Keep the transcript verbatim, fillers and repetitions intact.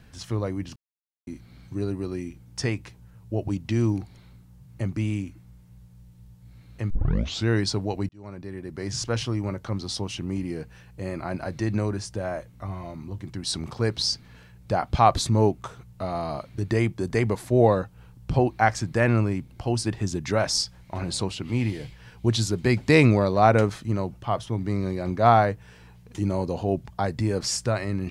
I just feel like we just really, really take what we do and be and serious of what we do on a day-to-day basis, especially when it comes to social media. And I, I did notice that um, looking through some clips that Pop Smoke uh, the day the day before po accidentally posted his address on his social media, which is a big thing where a lot of, you know, Pop Smoke being a young guy, you know, the whole idea of stunting and